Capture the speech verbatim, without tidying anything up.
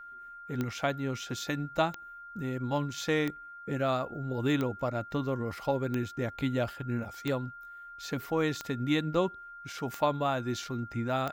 en los años sesenta, eh, Montse era un modelo para todos los jóvenes de aquella generación. Se fue extendiendo su fama de santidad